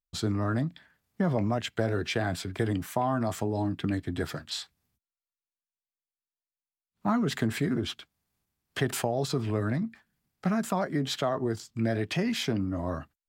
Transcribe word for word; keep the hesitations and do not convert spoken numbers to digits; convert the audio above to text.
in learning, you have a much better chance of getting far enough along to make a difference. I was confused. Pitfalls of learning? But I thought you'd start with meditation or